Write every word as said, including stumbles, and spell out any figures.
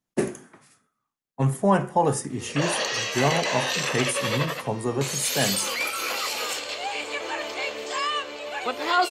On foreign policy issues, the journal often takes a neoconservative stance. What the hell?